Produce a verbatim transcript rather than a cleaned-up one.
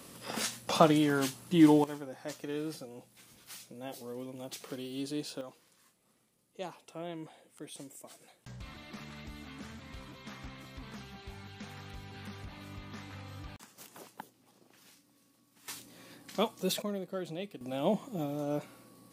putty or butyl, whatever the heck it is, and, and that row, then that's pretty easy. So yeah, time for some fun. Well, this corner of the car is naked now. Uh,